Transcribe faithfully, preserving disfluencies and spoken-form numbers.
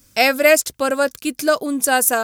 Everest पर्वत कितलो ऊंच आसा?